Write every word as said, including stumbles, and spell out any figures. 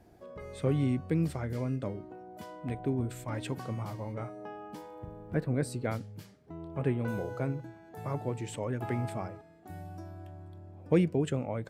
所以冰塊嘅溫度亦都會快速咁下降㗎。喺同一時間，我哋用毛巾包裹住所有嘅冰塊，可以保障外界